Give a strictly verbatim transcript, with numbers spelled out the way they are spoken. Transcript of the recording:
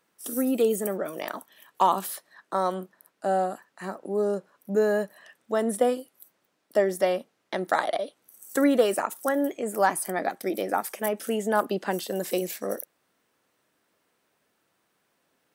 three days in a row now off. Um, uh, uh, the Wednesday, Thursday, and Friday. Three days off. When is the last time I got three days off? Can I please not be punched in the face for